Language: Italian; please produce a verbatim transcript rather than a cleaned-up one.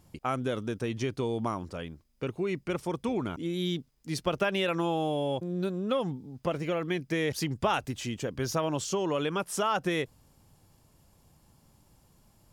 Under the Taigeto Mountain. Per cui, per fortuna, i... Gli spartani erano n- non particolarmente simpatici, cioè pensavano solo alle mazzate.